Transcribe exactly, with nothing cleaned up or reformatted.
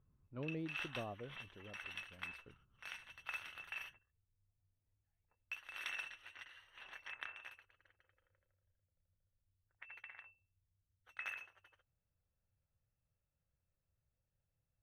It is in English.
No need to bother, interrupted Ransford.